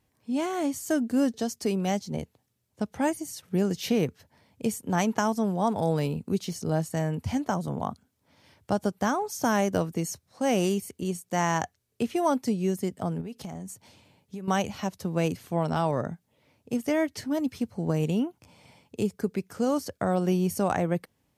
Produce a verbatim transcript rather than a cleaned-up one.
Yeah, it's so good just to imagine it. The price is really cheap. It's nine thousand won only, which is less than ten thousand won. But the downside of this place is that if you want to use it on weekends, you might have to wait for an hour. If there are too many people waiting, it could be closed early, so I recommend